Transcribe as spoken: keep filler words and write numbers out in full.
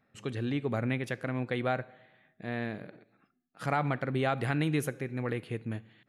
उसको झल्ली को भरने के चक्कर में वो कई बार ख़राब मटर भी, आप ध्यान नहीं दे सकते इतने बड़े खेत में,